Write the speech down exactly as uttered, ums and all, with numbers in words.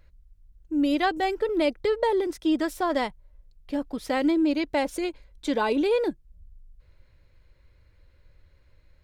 मेरा bank negative balance की दस्सा दा ऐ? क्या कुसै ने मेरे पैसे चुराई ले न?